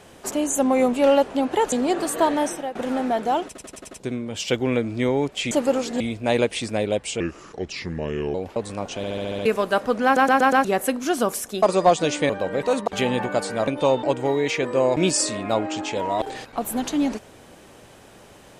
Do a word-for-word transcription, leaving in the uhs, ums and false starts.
Za moją wieloletnią pracę nie dostanę srebrny medal. W tym szczególnym dniu ci wyróżni najlepsi z najlepszych otrzymają odznaczenie. Wojewoda Podlasia Jacek Brzozowski. Bardzo ważne święto. To jest Dzień Edukacji Narodowej. To odwołuje się do misji nauczyciela. Odznaczenie